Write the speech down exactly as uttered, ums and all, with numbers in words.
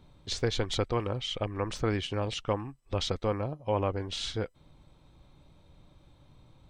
Existeixen cetones amb noms tradicionals com la cetona o la benzocaina.